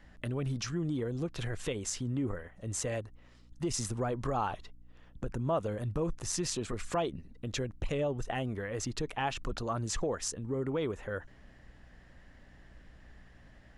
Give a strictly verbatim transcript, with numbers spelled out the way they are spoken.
And when he drew near and looked at her face, he knew her, and said, "This is the right bride." But the mother and both the sisters were frightened, and turned pale with anger as he took Ashputtel on his horse and rode away with her.